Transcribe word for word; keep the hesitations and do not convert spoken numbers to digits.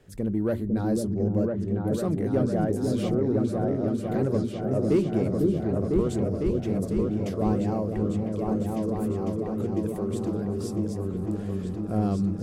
It's going to be recognizable, but for some young guys, this is surely kind of a, a big game, a personal big game to maybe try out, or try out, could be the first time this season. Um,